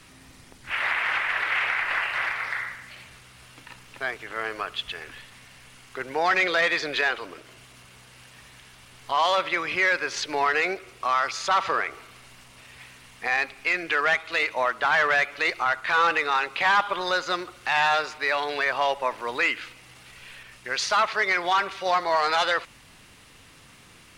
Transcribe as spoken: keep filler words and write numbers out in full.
Thank you very much, Jane. Good morning, ladies and gentlemen. All of you here this morning are suffering, and indirectly or directly are counting on capitalism as the only hope of relief. You're suffering in one form or another